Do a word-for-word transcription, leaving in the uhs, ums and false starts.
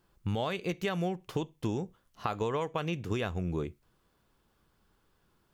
মই এতিয়া মোৰ ঠোঁটটো সাগৰৰ পানীত ধুই আহোঁগৈ